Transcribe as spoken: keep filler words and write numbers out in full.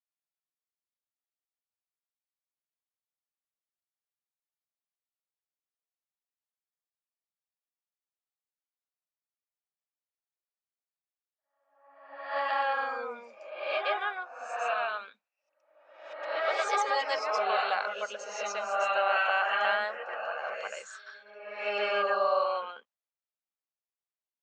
Por las sesiones estaba tan preparada para eso, pero